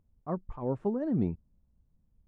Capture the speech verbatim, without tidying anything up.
our powerful enemy.